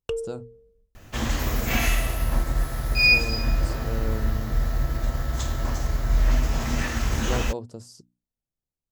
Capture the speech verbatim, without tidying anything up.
Und ähm, ich glaube auch, dass